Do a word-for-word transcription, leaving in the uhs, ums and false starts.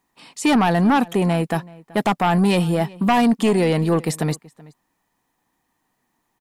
Siemailen Martineita ja tapaan miehiä vain kirjojen julkistamista.